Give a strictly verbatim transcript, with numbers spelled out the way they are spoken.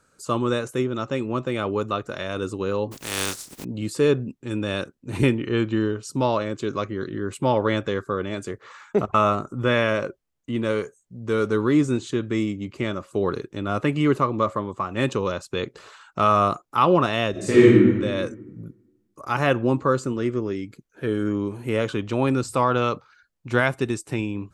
some of that, Stephen. I think one thing I would like to add as well is you said in that in, in your small answer, like your your small rant there for an answer, uh, that you know the the reason should be you can't afford it, and I think you were talking about from a financial aspect. Uh, I want to add too that I had one person leave a league who he actually joined the startup, drafted his team,